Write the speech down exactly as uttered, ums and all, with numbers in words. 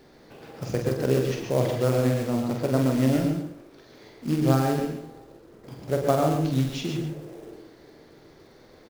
A Secretaria de Esporte vai organizar um café da manhã e vai preparar um kit